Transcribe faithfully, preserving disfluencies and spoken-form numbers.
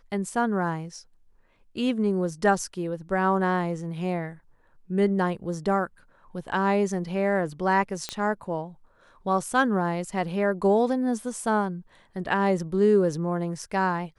and sunrise. Evening was dusky with brown eyes and hair. Midnight was dark, with eyes and hair as black as charcoal, while sunrise had hair golden as the sun and eyes blue as morning sky.